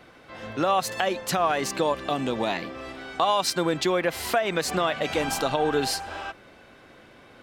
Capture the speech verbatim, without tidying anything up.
Last eight ties got underway. Arsenal enjoyed a famous night against the holders.